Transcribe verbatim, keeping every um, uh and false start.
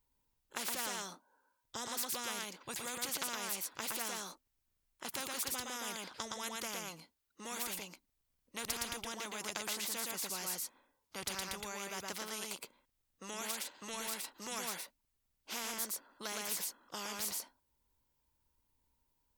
I fell, almost blind, with roaches' eyes. I fell. I focused my mind on one thing, morphing. No time to wonder where the ocean surface was. No time to worry about the Valik. Morph, morph, morph. Hands, legs, arms.